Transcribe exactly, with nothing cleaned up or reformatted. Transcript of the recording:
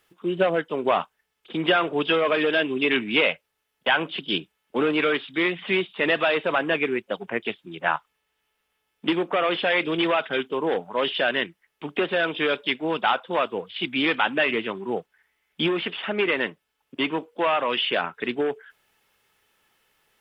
군사활동과 긴장 고조와 관련한 논의를 위해 양측이 오는 일월 십일 스위스 제네바에서 만나기로 했다고 밝혔습니다. 미국과 러시아의 논의와 별도로 러시아는 북대서양조약기구 나토와도 십이일 만날 예정으로 이후 십삼일에는 미국과 러시아 그리고